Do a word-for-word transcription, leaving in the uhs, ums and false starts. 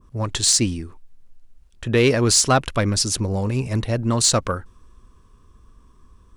Want to see you. Today I was slapped by Missus Maloney and had no supper.